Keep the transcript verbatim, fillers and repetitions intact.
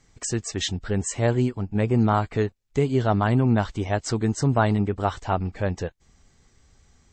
Wechsel zwischen Prinz Harry und Meghan Markle, der ihrer Meinung nach die Herzogin zum Weinen gebracht haben könnte.